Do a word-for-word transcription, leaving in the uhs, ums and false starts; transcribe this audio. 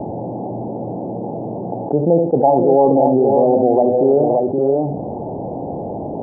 Just make the barn door menu available right here, right here.